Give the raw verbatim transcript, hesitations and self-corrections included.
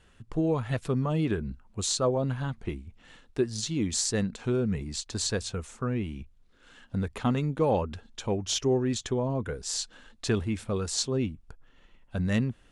The poor heifer maiden was so unhappy that Zeus sent Hermes to set her free, and the cunning god told stories to Argus till he fell asleep, and then